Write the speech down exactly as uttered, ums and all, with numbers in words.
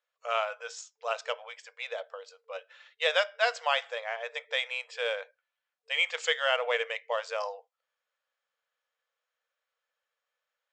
uh, this last couple of weeks to be that person. But yeah, that that's my thing. I, I think they need to they need to figure out a way to make Barzal